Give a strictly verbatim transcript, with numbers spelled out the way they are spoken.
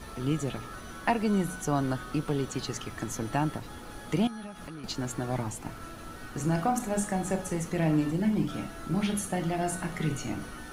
лидеров, организационных и политических консультантов, тренеров личностного роста. Знакомство с концепцией спиральной динамики может стать для вас открытием.